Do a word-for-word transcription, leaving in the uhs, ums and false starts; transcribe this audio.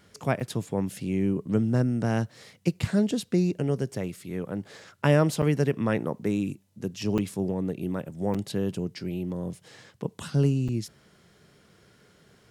quite a tough one for you. Remember, it can just be another day for you. And I am sorry that it might not be the joyful one that you might have wanted or dream of. But please